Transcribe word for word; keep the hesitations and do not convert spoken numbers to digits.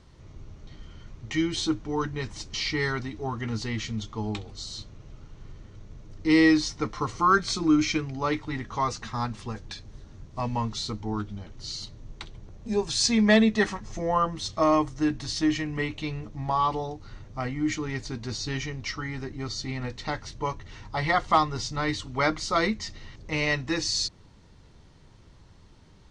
Do subordinates share the organization's goals? Is the preferred solution likely to cause conflict amongst subordinates? You'll see many different forms of the decision-making model. Uh, usually it's a decision tree that you'll see in a textbook. I have found this nice website, and this